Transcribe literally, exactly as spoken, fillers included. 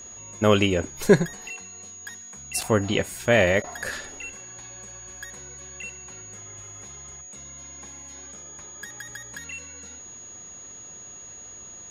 No Leon. It's for the effect.